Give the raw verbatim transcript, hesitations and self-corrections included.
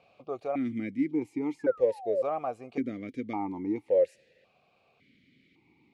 دکتر احمدی، بسیار سپاسگزارم از اینکه دعوت برنامه فارسی